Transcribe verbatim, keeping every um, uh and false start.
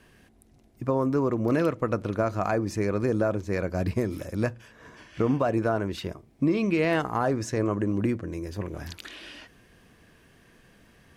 இப்போ வந்து ஒரு முனைவர் பட்டத்திற்காக ஆய்வு செய்கிறது எல்லாரும் செய்கிற காரியம் இல்லை இல்லை, ரொம்ப அரிதான விஷயம். நீங்கள் ஏன் ஆய்வு செய்யணும் அப்படின்னு முடிவு பண்ணீங்க சொல்லுங்களேன்.